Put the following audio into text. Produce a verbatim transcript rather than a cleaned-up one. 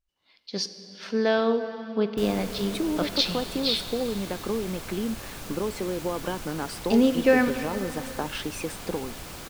Just flow with the energy Тюля of подхватила с change. пола недокроенный клин, бросила его обратно на стол And if и you're побежала за старшей сестрой.